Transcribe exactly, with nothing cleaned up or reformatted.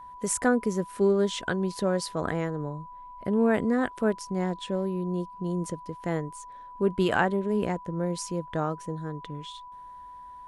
The skunk is a foolish, unresourceful animal, and were it not for its natural, unique means of defense, would be utterly at the mercy of dogs and hunters.